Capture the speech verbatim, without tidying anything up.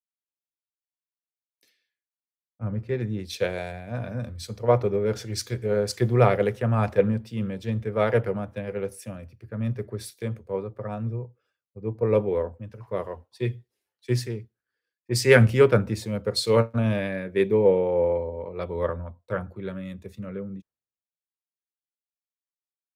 Ah, Michele dice: "Eh, eh, mi son trovato a dover rische ehm, schedulare le chiamate al mio team e gente varia per mantenere relazioni. Tipicamente questo tempo pausa pranzo o dopo il lavoro, mentre corro." Sì, sì, sì. Sì, sì, anch'io tantissime persone vedo lavorano tranquillamente fino alle undici.